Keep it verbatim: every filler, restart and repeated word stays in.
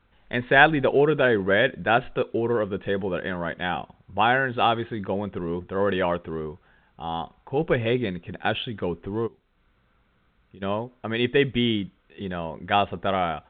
And sadly, the order that I read, that's the order of the table they're in right now. Bayern's obviously going through. They already are through. Uh, Copenhagen can actually go through. You know, I mean, if they beat, you know, Galatasaray